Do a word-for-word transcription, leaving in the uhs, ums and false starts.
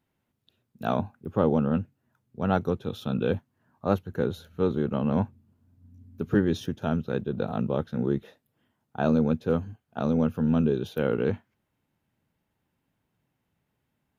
Now, you're probably wondering, why not go till Sunday? Well, that's because, for those of you who don't know, the previous two times I did the unboxing week, I only went to, I only went from Monday to Saturday.